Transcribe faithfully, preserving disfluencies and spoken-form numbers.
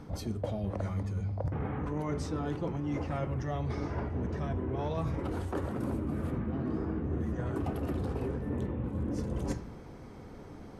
to the pole we're going to. Right, so you've got my new cable drum and the cable roller. There we go.